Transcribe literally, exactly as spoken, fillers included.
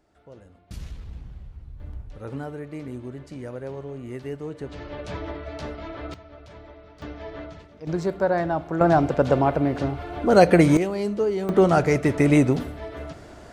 పోలేను. రఘునాథ్ రెడ్డి, నీ గురించి ఎవరెవరో ఏదేదో చెప్పు. ఎందుకు చెప్పారు ఆయన అప్పుల్లోనే అంత పెద్ద మాట మీకు? మరి అక్కడ ఏమైందో ఏమిటో నాకైతే తెలీదు.